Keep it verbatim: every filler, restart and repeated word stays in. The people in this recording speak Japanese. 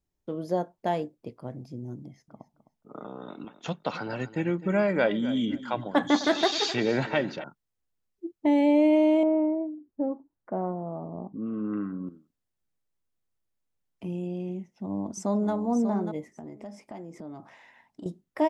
うざったいって感じなんですか？うーん、ま、ちょっと離れてるぐらいがいいかもしれないじゃん。へえ、そっか。うーん。ええ、そう、そんなもんなんですかね。確かにその、いっか